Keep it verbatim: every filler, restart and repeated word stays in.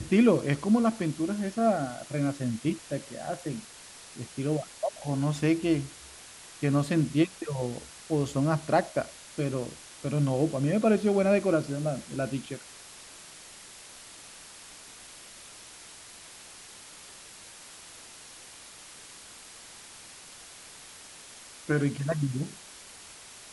estilo, es como las pinturas esas renacentistas que hacen, estilo barroco, no sé, que, que no se entiende o, o son abstractas, pero, pero no, a mí me pareció buena decoración la, la teacher. Pero ¿y quién la ayudó?